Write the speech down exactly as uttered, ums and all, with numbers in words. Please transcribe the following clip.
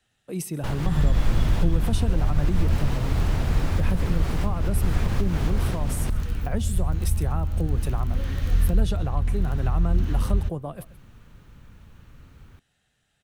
الرئيسي لها المهرب هو فشل العملية التنموية، بحيث أن القطاع الرسمي الحكومي والخاص عجزوا عن استيعاب قوة العمل، فلجأ العاطلين عن العمل لخلق وظائف